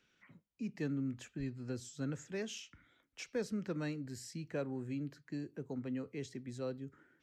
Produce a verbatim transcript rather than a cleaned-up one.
E tendo-me despedido da Susana Fresh, despeço-me também de si, caro ouvinte, que acompanhou este episódio